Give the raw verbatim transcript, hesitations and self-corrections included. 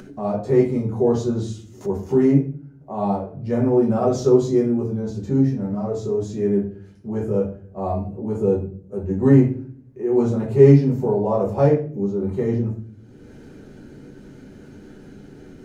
uh, taking courses for free, uh, generally not associated with an institution or not associated with a, um, with a, a degree. It was an occasion for a lot of hype. It was an occasion